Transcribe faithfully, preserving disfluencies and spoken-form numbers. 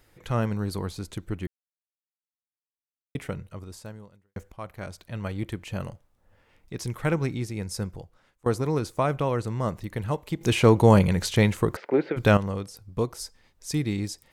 time and resources to produce. Patron of the Samuel Andreev podcast and my YouTube channel. It's incredibly easy and simple. For as little as five dollars a month, you can help keep the show going in exchange for exclusive downloads, books, C Ds,